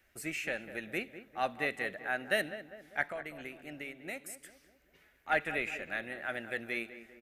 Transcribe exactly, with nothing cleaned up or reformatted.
position will be updated, and then accordingly in the next iteration, I mean, I mean when we